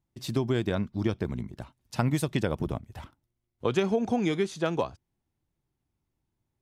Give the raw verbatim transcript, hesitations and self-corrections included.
지도부에 대한 우려 때문입니다. 장규석 기자가 보도합니다. 어제 홍콩 여객시장과